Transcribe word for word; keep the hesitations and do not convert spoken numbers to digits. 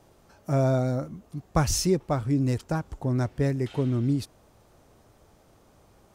euh, passer par une étape qu'on appelle l'économie